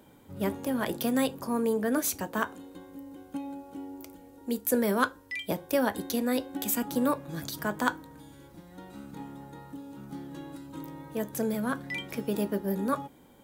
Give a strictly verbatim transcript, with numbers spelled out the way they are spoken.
やってはいけないコーミングの仕方。みっつめはやってはいけない毛先の巻き方。よっつめはくびれ部分の